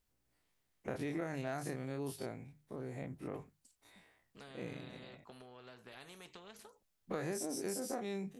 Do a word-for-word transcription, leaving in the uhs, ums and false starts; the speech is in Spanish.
Las películas animadas a mí me gustan, por ejemplo. Eh, eh, como las de anime y todo eso. Pues esas, esas también